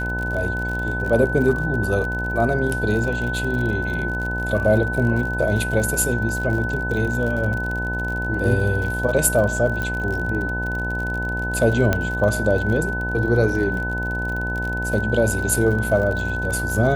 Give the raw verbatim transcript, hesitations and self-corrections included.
Vai, vai depender do uso. Lá na minha empresa a gente trabalha com muita, a gente presta serviço para muita empresa uhum. é, florestal, sabe? Tipo, sai de onde? Qual a cidade mesmo? Sou de Brasília. Sai de Brasília. Você ouviu falar de, da Suzano?